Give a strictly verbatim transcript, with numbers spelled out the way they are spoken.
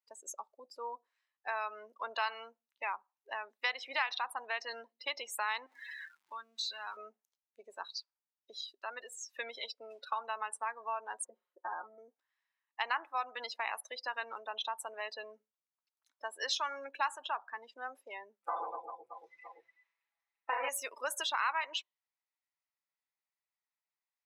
Das ist auch gut so. Ähm, und dann ja, äh, werde ich wieder als Staatsanwältin tätig sein. Und ähm, wie gesagt, ich, damit ist für mich echt ein Traum damals wahr geworden, als ich ähm, ernannt worden bin. Ich war erst Richterin und dann Staatsanwältin. Das ist schon ein klasse Job, kann ich nur empfehlen. Wenn wir das juristische Arbeiten